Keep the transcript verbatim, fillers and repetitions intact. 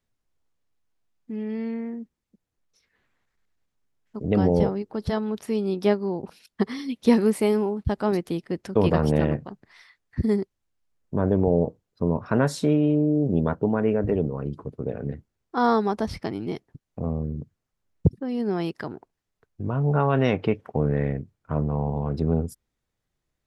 うーん。そっか。じゃあ、でも、おいこちゃんもついにギャグをギャグ戦を高めていくそう時がだね。来たのか。まあでも、その話にまとまりが出るのはいいことだよね。ああ、まあ確かにね。うん、そういうのはいいかも。漫画はね、結構ね、あのー自分